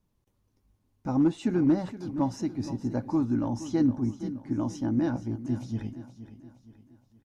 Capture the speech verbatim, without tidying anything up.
Par monsieur le maire qui pensait que c'était à cause de l'ancienne politique que l'ancien maire avait été viré.